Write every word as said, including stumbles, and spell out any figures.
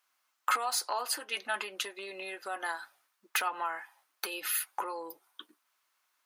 Cross also did not interview Nirvana drummer Dave Grohl.